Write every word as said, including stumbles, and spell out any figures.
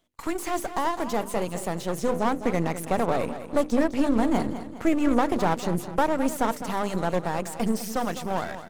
Quince has all the jet-setting essentials you'll want for your next getaway, like European linen, premium luggage options, buttery soft Italian leather bags, and so much more.